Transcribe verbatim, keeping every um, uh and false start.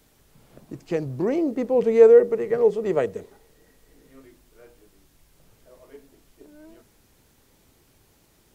It can bring people together, but it can also divide them.